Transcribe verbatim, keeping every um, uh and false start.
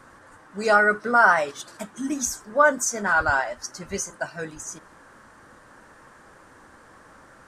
We are obliged, at least once in our lives, to visit the Holy City.